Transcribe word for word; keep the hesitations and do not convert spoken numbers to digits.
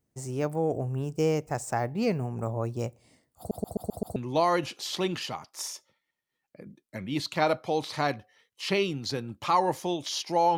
و امید تسری نمره‌های large slingshots and, and these catapults had chains and powerful strong